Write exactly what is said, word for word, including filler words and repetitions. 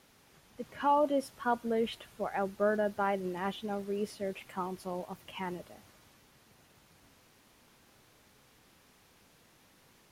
The code is published for Alberta by the National Research Council of Canada.